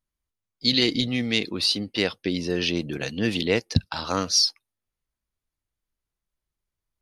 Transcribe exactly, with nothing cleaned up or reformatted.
Il est inhumé au cimetière paysager de la Neuvillette à Reims.